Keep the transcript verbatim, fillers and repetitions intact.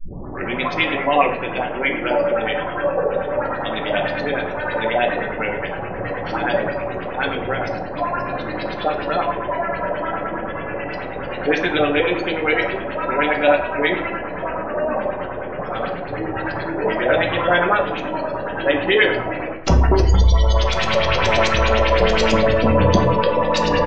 We can see the marks that that great restoration on the gas tip, the gas approach. I'm impressed. Tough stuff. This is the latest iteration, the Rena Glass three. Thank you very much. Thank you.